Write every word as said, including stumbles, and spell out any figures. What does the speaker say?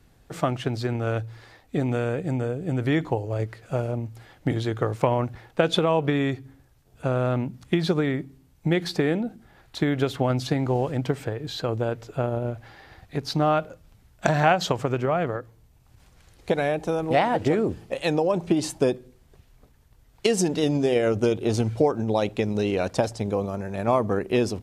functions in the in the in the in the vehicle, like um, music or phone. That should all be um, easily mixed in to just one single interface, so that uh, it's not a hassle for the driver. Can I add to that a little yeah, bit? Yeah, do. And the one piece that isn't in there that is important, like in the uh, testing going on in Ann Arbor, is, of